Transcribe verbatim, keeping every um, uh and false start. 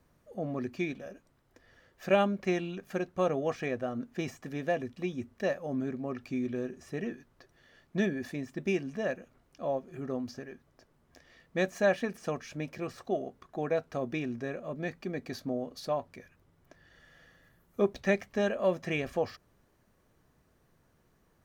om molekyler. Fram till för ett par år sedan visste vi väldigt lite om hur molekyler ser ut. Nu finns det bilder av hur de ser ut. Med ett särskilt sorts mikroskop går det att ta bilder av mycket, mycket små saker. Upptäckter av tre forskare.